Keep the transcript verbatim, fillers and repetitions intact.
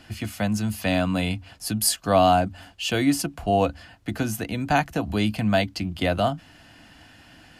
with your friends and family, subscribe, show your support, because the impact that we can make together